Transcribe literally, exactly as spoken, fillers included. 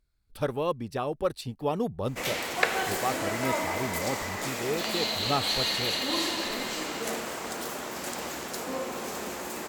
અથર્વ, બીજા પર છીંકવાનું બંધ કર. કૃપા કરીને તારું મોં ઢાંકી દે. તે ઘૃણાસ્પદ છે.